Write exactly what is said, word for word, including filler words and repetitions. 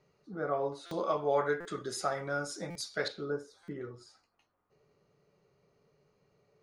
were also awarded to designers in specialist fields.